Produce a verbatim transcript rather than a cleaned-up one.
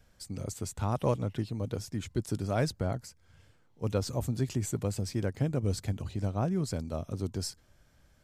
Da ist das Tatort natürlich immer das, die Spitze des Eisbergs und das Offensichtlichste, was das jeder kennt, aber das kennt auch jeder Radiosender. Also das